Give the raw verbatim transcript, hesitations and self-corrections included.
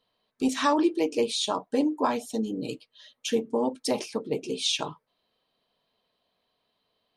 Bydd hawl i bleidleisio bum gwaith yn unig trwy bob dull o bleidleisio.